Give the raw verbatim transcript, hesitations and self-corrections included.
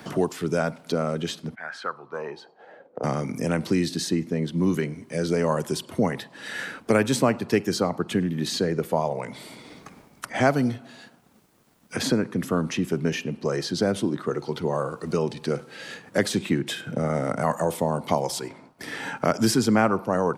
Support for that uh, just in the past several days. Um, and I'm pleased to see things moving as they are at this point. But I'd just like to take this opportunity to say the following. Having a Senate-confirmed chief of mission in place is absolutely critical to our ability to execute uh, our, our foreign policy. Uh, this is a matter of priority.